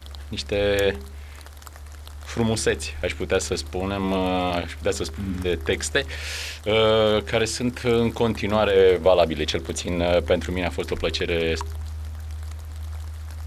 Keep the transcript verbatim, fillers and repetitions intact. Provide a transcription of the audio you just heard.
niște frumuseți, aș putea să spunem, aș putea să spun de texte, care sunt în continuare valabile, cel puțin pentru mine a fost o plăcere